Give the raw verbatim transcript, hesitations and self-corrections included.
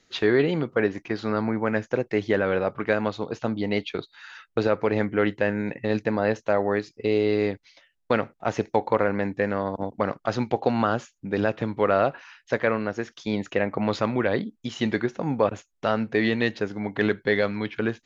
Chévere y me parece que es una muy buena estrategia, la verdad, porque además son- están bien hechos. O sea, por ejemplo, ahorita en, en el tema de Star Wars, eh, bueno, hace poco realmente no, bueno, hace un poco más de la temporada sacaron unas skins que eran como samurai y siento que están bastante bien hechas, como que le pegan mucho al